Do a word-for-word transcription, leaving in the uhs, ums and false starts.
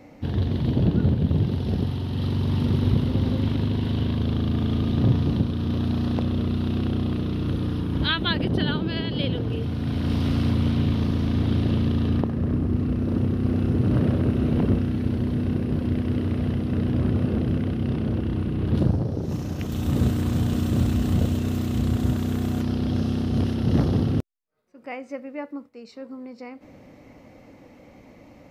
आप आगे चलाओ, मैं ले लूँगी। गाइस, जब भी आप मुक्तेश्वर घूमने जाएं